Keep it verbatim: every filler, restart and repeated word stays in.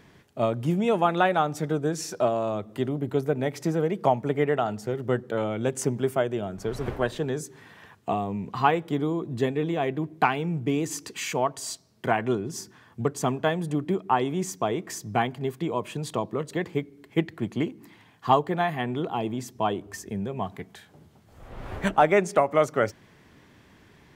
Uh, give me a one-line answer to this, uh, Kiru, because the next is a very complicated answer, but uh, let's simplify the answer. So the question is, um, hi Kiru, generally I do time-based short straddles, but sometimes due to I V spikes, Bank Nifty option stop loss get hit, hit quickly. How can I handle I V spikes in the market? Again, stop loss question.